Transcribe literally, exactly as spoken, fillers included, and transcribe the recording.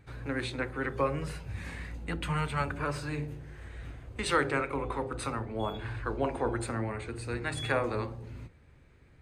Innovation decorated buttons. Yep, twenty hundred capacity. These are identical to Corporate Center one, or one Corporate Center one, I should say. Nice cow though.